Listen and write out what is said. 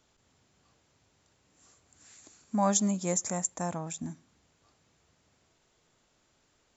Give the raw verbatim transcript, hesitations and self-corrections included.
можно если осторожно